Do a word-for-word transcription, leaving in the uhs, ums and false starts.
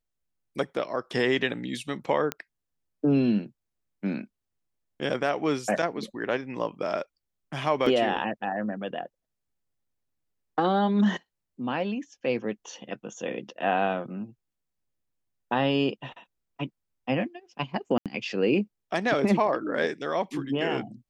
like the arcade and amusement park. Mm. Mm. Yeah, that was that was weird. I didn't love that. How about yeah, you? Yeah, I, I remember that. Um, my least favorite episode. Um, I, I, I don't know if I have one actually. I know it's hard, right? They're all pretty yeah. good.